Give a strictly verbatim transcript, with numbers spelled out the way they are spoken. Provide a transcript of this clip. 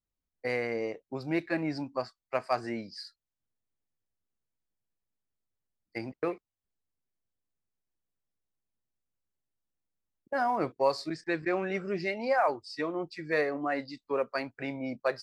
é, os mecanismos para fazer isso. Entendeu? Não, eu posso escrever um livro genial. Se eu não tiver uma editora para imprimir, para